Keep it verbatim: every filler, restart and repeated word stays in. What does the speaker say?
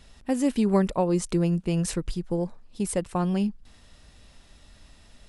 As if you weren't always doing things for people, he said fondly.